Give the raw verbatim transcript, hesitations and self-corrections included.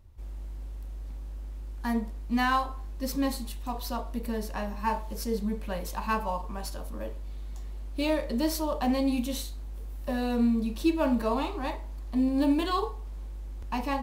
And now this message pops up because I have, it says replace. I have all my stuff already. Here, this will, and then you just, um, you keep on going, right? And in the middle, I can't